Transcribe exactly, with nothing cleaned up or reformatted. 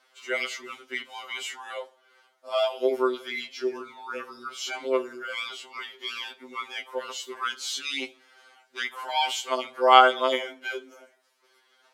Joshua, the people of Israel, uh, over the Jordan River, similar as what he did when they crossed the Red Sea. They crossed on dry land, didn't they?